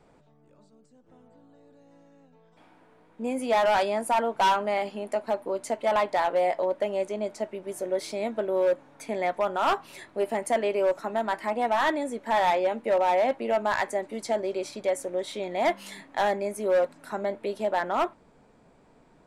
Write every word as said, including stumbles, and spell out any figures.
နင်းစီကတော့အရင်စားလို့ကောင်းတဲ့ဟင်းတစ်ခါကိုချက်ပြလိုက်တာပဲဟိုတငယ်ချင်းနဲ့ချက်ပြီးပြီဆိုလို့ရှင်ဘလို့ထင်လဲပေါ့နော်ဝေဖန်ချက်လေးတွေကို comment မှာထားခဲ့ပါနင်းစီဖတ်တာအရင်ပြောပါတယ်ပြီးတော့မှအကြံပြုချက်လေးတွေရှိတယ်ဆိုလို့ရှင်လည်းအဲနင်းစီကို comment ပေးခဲ့ပါနော်